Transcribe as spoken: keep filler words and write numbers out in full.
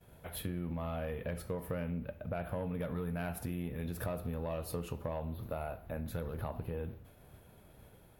to my ex-girlfriend back home, and it got really nasty, and it just caused me a lot of social problems with that, and it's got really complicated.